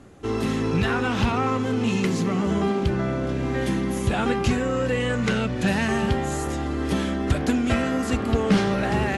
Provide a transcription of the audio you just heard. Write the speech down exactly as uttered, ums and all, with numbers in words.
Now the harmony's wrong, found the good in the past, but the music won't last.